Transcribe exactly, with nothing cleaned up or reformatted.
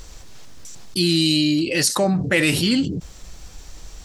y es con perejil,